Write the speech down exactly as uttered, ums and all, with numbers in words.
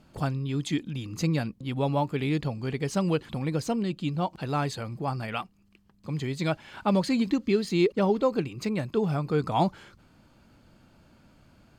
困擾住年青人，而往往佢哋都同佢哋嘅生活同呢個心理健康係拉上關係啦。咁除此之外，阿莫斯亦都表示有好多嘅年青人都向佢講，